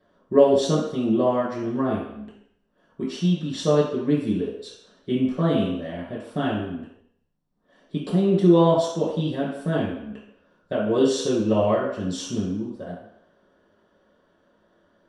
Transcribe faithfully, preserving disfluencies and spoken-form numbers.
roll something large and round, which he beside the rivulet, in playing there, had found. He came to ask what he had found, that was so large and smooth that